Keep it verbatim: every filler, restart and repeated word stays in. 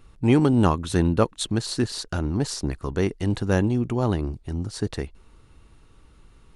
Newman Noggs inducts Missus and Miss Nickleby into their new dwelling in the city.